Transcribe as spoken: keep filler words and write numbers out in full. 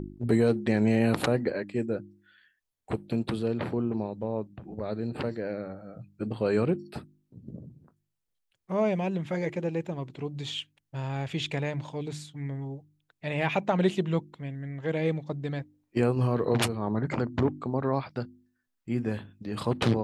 بجد يعني هي فجأة كده كنت انتوا زي الفل مع بعض وبعدين فجأة اتغيرت. اه يا معلم، فجأة كده لقيتها ما بتردش، ما فيش كلام خالص م... يعني هي حتى عملت لي بلوك من من غير اي مقدمات. يا نهار أبيض، عملت لك بلوك مرة واحدة؟ ايه ده؟ دي خطوة